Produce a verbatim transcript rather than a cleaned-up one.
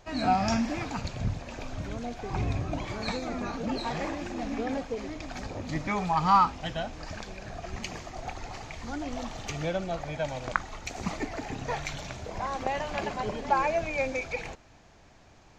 ಇಟು ಮಹಾ ಆಯ್ತಾ ಮೇಡಮ್ నాకు ನೀಟಾ ಮಾತಾಡ ಆ ಮೇಡಮ್ ನನ್ನ ಬಾಯ ಬಿಯಂಡಿ